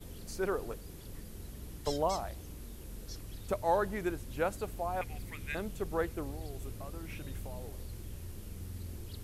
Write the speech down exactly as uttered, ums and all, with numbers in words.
considerately, to lie, to argue that it's justifiable for them to break the rules that others should be following.